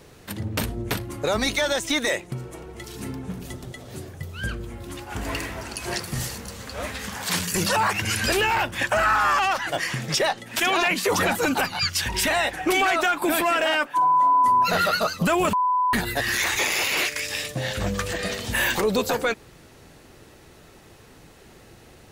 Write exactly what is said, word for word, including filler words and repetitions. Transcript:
Rămică, deschide! Ce? De unde ai știut că sunt aici? Ce? Nu mai da cu floarea aia! Dă-o! Produți-o pentru...